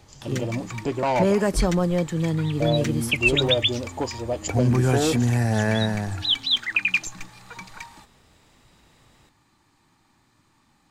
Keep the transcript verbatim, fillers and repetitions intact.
매일같이 어머니와 누나는 이런 얘기를 했었죠. 공부 열심히 해.